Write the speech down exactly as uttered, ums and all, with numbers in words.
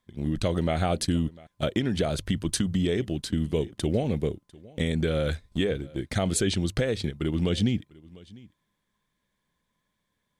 We were talking about how to uh, energize people to be able to vote, to want to vote. And, uh, yeah, the, the conversation was passionate, but it was much needed.